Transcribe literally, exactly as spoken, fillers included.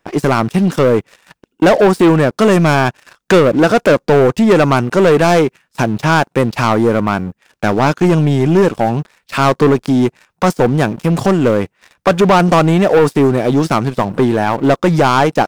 อิสลามเช่นเคยแล้วโอซิลเนี่ยก็เลยมาเกิดแล้วก็เติบโตที่เยอรมันก็เลยได้สัญชาติเป็นชาวเยอรมันแต่ว่าก็ยังมีเลือดของชาวตุรกีผสมอย่างเข้มข้นเลยปัจจุบันตอนนี้เนี่ยโอซิลเนี่ยอายุสามสิบสองปีแล้วแล้วก็ย้ายจาก